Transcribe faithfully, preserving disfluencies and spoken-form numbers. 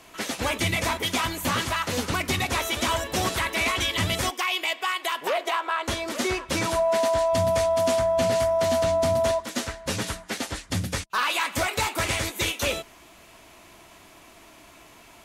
Mwengine kapiga msamba, mwengine kashika ukuta tayari na mizuka imepanda. We jamani mziki wo. Aya twende kwenye mziki.